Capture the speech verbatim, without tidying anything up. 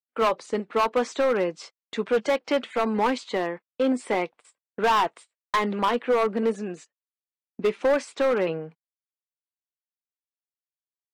crops in proper storage to protect it from moisture, insects, rats, and microorganisms. Before storing,